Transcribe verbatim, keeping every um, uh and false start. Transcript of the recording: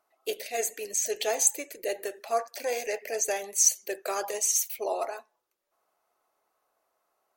It has been suggested that the portrait represents the goddess Flora.